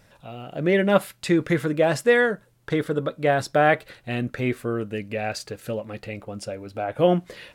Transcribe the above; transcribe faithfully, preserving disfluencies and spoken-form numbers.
Uh, I made enough to pay for the gas there, pay for the gas back, and pay for the gas to fill up my tank once I was back home.